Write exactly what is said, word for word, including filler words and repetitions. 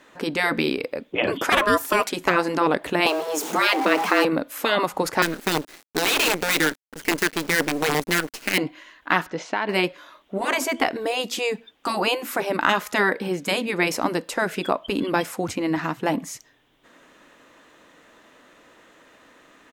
Derby, incredible thirty thousand dollars claim. He's bred by Calumet Farm, of course, Calumet Farm, leading breeder of Kentucky Derby winners, now ten after Saturday. What is it that made you go in for him after his debut race on the turf? He got beaten by fourteen and a half lengths.